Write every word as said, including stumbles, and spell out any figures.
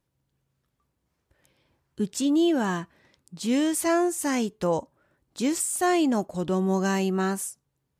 うちにはじゅうさんさいとじゅっさいの子供がいます。